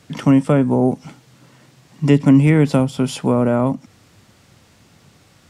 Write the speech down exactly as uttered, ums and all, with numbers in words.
twenty-five volt. This one here is also swelled out.